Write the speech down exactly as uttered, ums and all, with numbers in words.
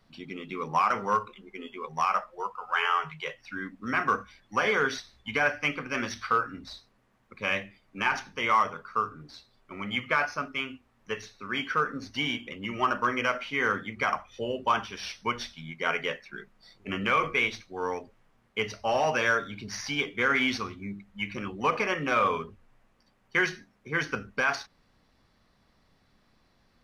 You're going to do a lot of work, and you're going to do a lot of work around to get through. Remember, layers, you got to think of them as curtains, okay? And that's what they are, they're curtains. And when you've got something that's three curtains deep and you want to bring it up here, you've got a whole bunch of schbutzky you got to get through. In a node-based world, it's all there. You can see it very easily. You, you can look at a node. Here's, here's the best